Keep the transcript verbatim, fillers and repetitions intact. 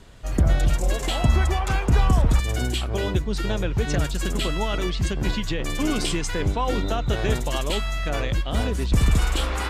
Acolo unde, cum spuneam, Elveția în această grupă nu a reușit să câștige. Plus este faultată de Balog, care are deja...